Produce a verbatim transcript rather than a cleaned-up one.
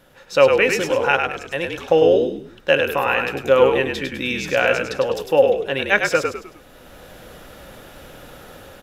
So basically what will happen is any coal that it finds will go into these guys until it's full. Any excess